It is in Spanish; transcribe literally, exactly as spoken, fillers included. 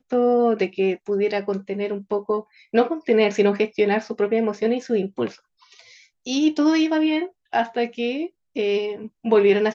de que pudiera contener un poco, no contener, sino gestionar su propia emoción y su impulso. Y todo iba bien hasta que eh, volvieron a